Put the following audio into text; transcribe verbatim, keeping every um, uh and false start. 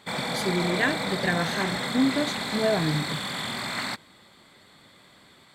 la posibilidad de trabajar juntos nuevamente.